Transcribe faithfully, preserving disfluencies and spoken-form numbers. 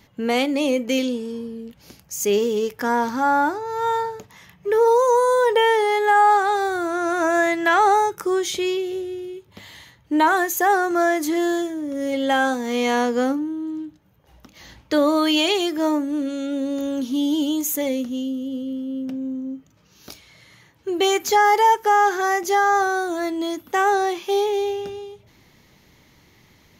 मैंने दिल से कहा ढूंढ लाना खुशी, ना समझ लाया गम, तो ये गम ही सही। बेचारा कहाँ जानता है